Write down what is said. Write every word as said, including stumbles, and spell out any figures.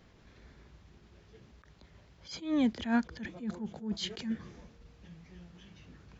синий трактор и кукутики